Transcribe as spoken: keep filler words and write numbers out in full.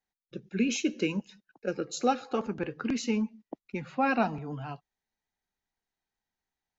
De polysje tinkt dat it slachtoffer by de krusing gjin foarrang jûn hat.